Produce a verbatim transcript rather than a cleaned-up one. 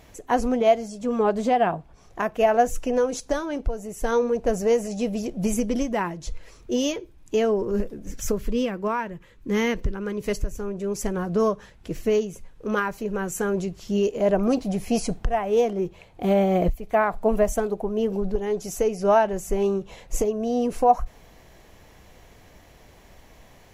as mulheres de um modo geral, aquelas que não estão em posição, muitas vezes, de visibilidade. E eu sofri agora, né, pela manifestação de um senador que fez uma afirmação de que era muito difícil para ele é, ficar conversando comigo durante seis horas sem, sem me informar.